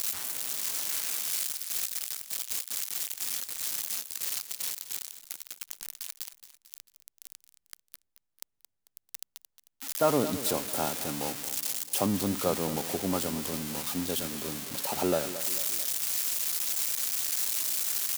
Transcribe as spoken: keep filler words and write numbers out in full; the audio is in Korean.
따로 있죠. 다 뭐 전분가루, 뭐 고구마 전분, 뭐 감자 전분 다 달라요.